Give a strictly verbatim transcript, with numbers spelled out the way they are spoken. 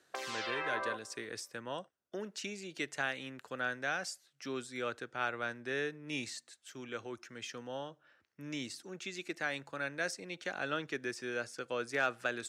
در جلسه استماع اون چیزی که تعیین کننده است جزئیات پرونده نیست، طول حکم شما نیست. اون چیزی که تعیین کننده است اینه که الان که رسیده دست قاضی اول